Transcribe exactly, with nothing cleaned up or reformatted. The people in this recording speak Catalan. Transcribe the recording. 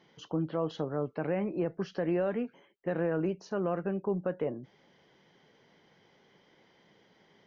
els controls sobre el terreny i a posteriori que realitza l'òrgan competent.